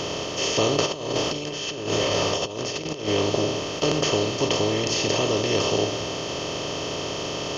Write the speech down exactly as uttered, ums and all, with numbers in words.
蓝亢因是黄金的缘故，恩宠不同于其他的列侯。